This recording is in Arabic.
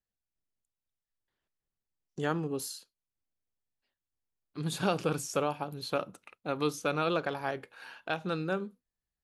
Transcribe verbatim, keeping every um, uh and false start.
يا عم بص، مش هقدر الصراحة، مش هقدر. بص انا اقول لك على حاجة. احنا ننام.